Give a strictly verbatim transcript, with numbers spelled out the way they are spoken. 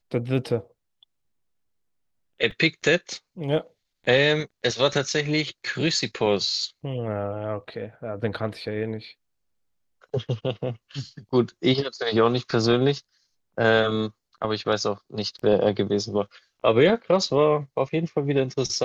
Der dritte. Epictet. Ja. Ähm, es war tatsächlich Chrysippos. Ja, okay. Ja, den kannte ich ja eh nicht. Gut, ich natürlich auch nicht persönlich, ähm, aber ich weiß auch nicht, wer er gewesen war. Aber ja, krass, war, war auf jeden Fall wieder interessant.